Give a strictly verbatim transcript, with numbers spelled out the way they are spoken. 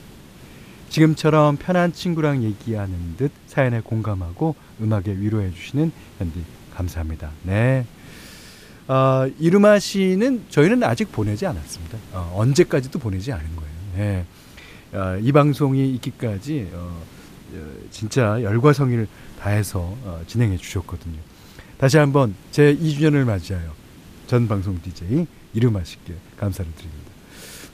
지금처럼 편한 친구랑 얘기하는 듯 사연에 공감하고 음악에 위로해 주시는 현디 감사합니다. 네, 어, 이루마 씨는 저희는 아직 보내지 않았습니다. 어, 언제까지도 보내지 않은 거예요. 네. 어, 이 방송이 있기까지 어, 진짜 열과 성의를 다해서 어, 진행해 주셨거든요. 다시 한번 제이 주년을 맞이하여 전 방송 디제이 이루마 씨께 감사를 드립니다.